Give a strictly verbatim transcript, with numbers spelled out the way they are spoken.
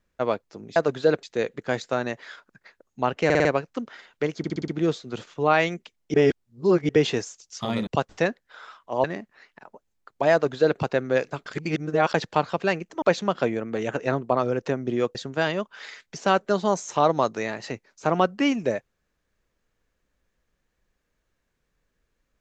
baktım. Ya da güzel işte birkaç tane markaya baktım. Belki bi- bi- biliyorsundur. Flying beş S sanırım Aynen. paten. Yani ya, bayağı da güzel paten be. Ya kaç parka falan gittim ama başıma kayıyorum böyle. Ya- Yanımda bana öğreten biri yok, başım falan yok. Bir saatten sonra sarmadı yani şey. Sarmadı değil de